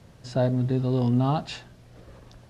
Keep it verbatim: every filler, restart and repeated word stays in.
Side, we'll do the little notch.